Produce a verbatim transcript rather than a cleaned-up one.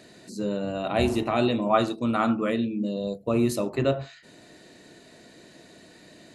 عايز يتعلم او عايز يكون عنده علم كويس او كده،